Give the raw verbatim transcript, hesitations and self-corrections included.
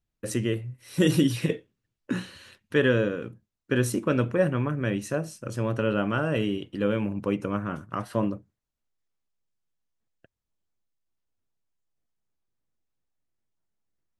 Así que, pero, pero sí, cuando puedas nomás me avisas, hacemos otra llamada y, y lo vemos un poquito más a, a fondo.